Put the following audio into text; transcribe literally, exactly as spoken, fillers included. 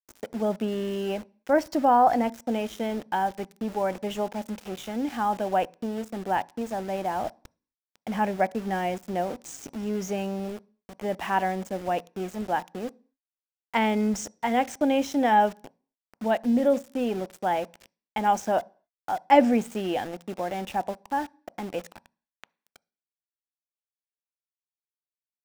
will be, first of all, an explanation of the keyboard visual presentation, how the white keys and black keys are laid out, and how to recognize notes using the patterns of white keys and black keys, and an explanation of what middle C looks like, and also uh, every C on the keyboard, and treble clef and bass clef.